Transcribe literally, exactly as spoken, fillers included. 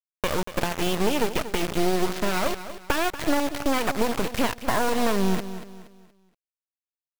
អូស្ត្រាលីនេះរយៈពេលយូរហើយតើក្នុងថ្ងៃដប់បួនកុម្ភៈបងនឹង